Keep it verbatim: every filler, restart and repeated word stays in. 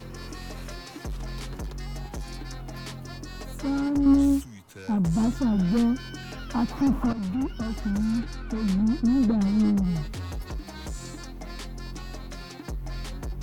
Sani Abacha jẹ́ akíkanjú ọkùnrin ogun nígbà ayé rẹ̀.